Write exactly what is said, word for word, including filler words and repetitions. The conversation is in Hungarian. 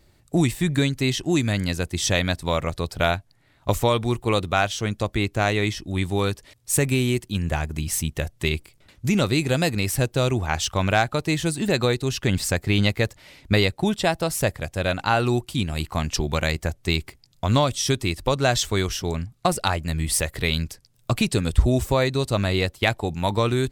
Új függönyt és új mennyezeti selymet varratott rá. A falburkolat bársony tapétája is új volt, szegélyét indák díszítették. Dina végre megnézhette a ruháskamrákat és az üvegajtós könyvszekrényeket, melyek kulcsát a szekreteren álló kínai kancsóba rejtették. A nagy, sötét padlásfolyosón az ágynemű szekrényt. A kitömött hófajdot, amelyet Jakob maga lőtt,